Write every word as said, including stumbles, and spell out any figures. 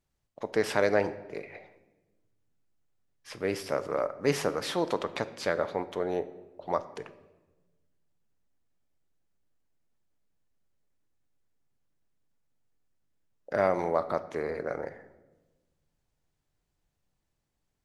固定されないんで、ベイスターズは、ベイスターズはショートとキャッチャーが本当に困ってる。ああ、もう若手だね。